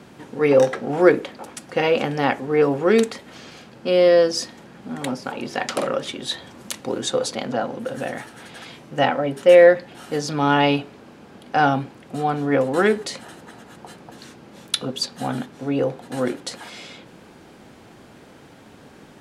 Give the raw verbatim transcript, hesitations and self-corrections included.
real root. Okay, and that real root is, well, let's not use that color, let's use blue so it stands out a little bit better. That right there is my um, one real root. Oops, one real root.